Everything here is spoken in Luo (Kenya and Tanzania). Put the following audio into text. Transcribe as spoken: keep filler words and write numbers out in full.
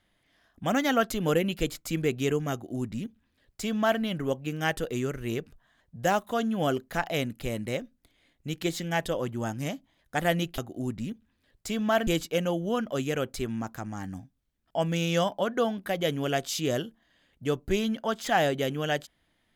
Mano nyalo timore nikech timbe gero mag udi, tim mar nindruok gi ng'ato e yor rep, dhako nyuol ka en kende, nikech ng'ato ojwang'e, kata nikech mag udi, tim mar nikech en owuon oyiero tim ma kamano. Omiyo odong' ka janyuol achiel, jopiny ochayo janyuol achiel